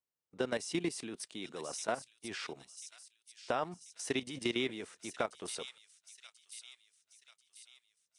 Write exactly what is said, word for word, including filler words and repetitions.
Доносились людские голоса и шум. Там, среди деревьев и кактусов,